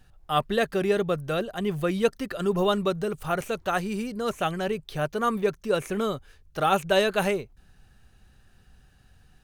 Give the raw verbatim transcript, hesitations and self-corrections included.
आपल्या करिअरबद्दल आणि वैयक्तिक अनुभवांबद्दल फारसं काहीही न सांगणारी ख्यातनाम व्यक्ती असणं त्रासदायक आहे.